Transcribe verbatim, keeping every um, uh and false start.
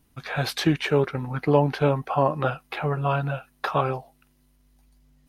Clark has two children with long-term partner Carolina Kyle.